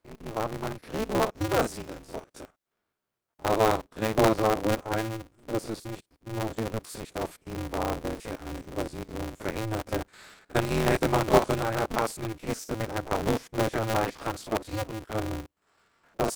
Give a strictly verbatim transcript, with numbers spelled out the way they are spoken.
war, wie man Gregor übersiedeln sollte. Aber Gregor sah wohl ein, dass es nicht nur die Rücksicht auf ihn war, welche eine Übersiedlung verhinderte, denn ihn hätte man doch in einer passenden Kiste mit ein paar Luftlöchern leicht transportieren können. Das